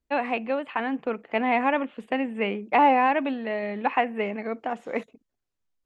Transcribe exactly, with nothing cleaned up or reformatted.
هيتجوز حنان ترك، كان هيهرب الفستان ازاي؟ هيهرب ال- اللوحة ازاي؟ انا جاوبت على السؤال.